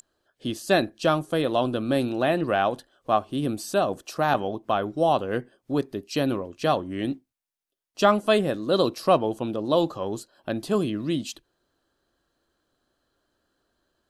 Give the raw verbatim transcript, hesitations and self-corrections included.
He sent Zhang Fei along the main land route, while he himself traveled by water with the general Zhao Yun. Zhang Fei had little trouble from the locals until he reached